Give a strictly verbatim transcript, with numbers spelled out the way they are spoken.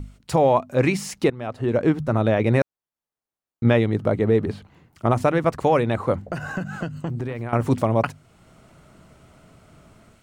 ta risken med att hyra ut den här lägenheten. Mig och mitt Bagge Babies. Annars hade vi varit kvar i Nässjö. Drängen hade fortfarande varit